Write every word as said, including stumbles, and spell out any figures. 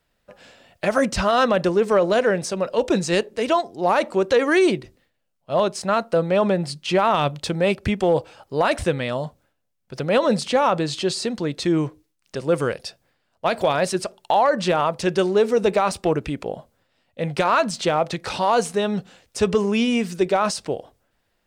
Every time I deliver a letter and someone opens it, they don't like what they read. Well, it's not the mailman's job to make people like the mail, but the mailman's job is just simply to deliver it. Likewise, it's our job to deliver the gospel to people, and God's job to cause them to believe the gospel.